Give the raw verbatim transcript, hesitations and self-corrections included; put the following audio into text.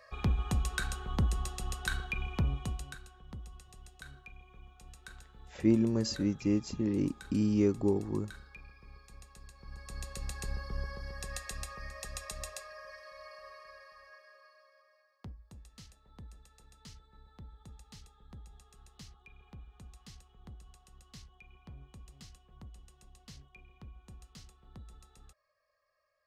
фильмы свидетелей иеговы.